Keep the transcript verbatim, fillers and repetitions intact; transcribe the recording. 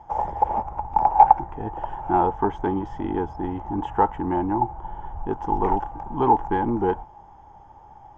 Okay, now the first thing you see is the instruction manual. It's a little little thin, but